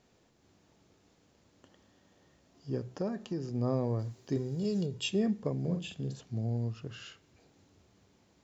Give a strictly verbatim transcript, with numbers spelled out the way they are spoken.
я так и знала ты мне ничем помочь не сможешь